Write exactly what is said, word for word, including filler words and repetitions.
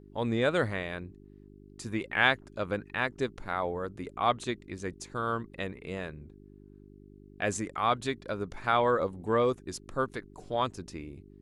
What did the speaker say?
On the other hand, to the act of an active power, the object is a term and end. As the object of the power of growth is perfect quantity,